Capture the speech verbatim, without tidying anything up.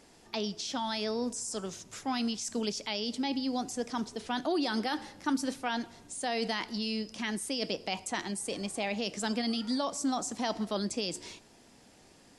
a child's sort of primary schoolish age, maybe you want to come to the front, or younger, come to the front so that you can see a bit better and sit in this area here, because I'm going to need lots and lots of help and volunteers.